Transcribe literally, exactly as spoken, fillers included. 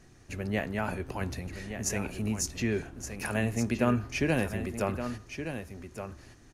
Netanyahu pointing and saying he needs due. Can anything be done? Should anything be done? Should anything be done?